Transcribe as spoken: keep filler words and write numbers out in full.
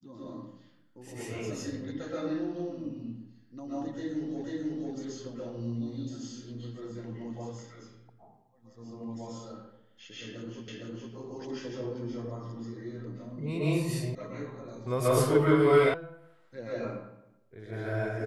Pronto. O, Sim, assim, sim. porque também não, não, não teve, não teve um começo tão ruim, assim, que, por exemplo, não possa não possa chegar no ou chegar ao nível do Campeonato Brasileiro, então Sim, sim, sim. tá bem recuperado. Nossa, Nossa, foi foi vergonha. É, Já